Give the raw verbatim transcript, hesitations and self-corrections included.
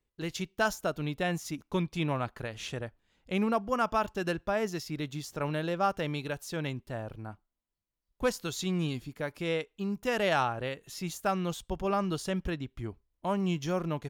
Le città statunitensi continuano a crescere e in una buona parte del paese si registra un'elevata emigrazione interna. Questo significa che intere aree si stanno spopolando sempre di più. Ogni giorno che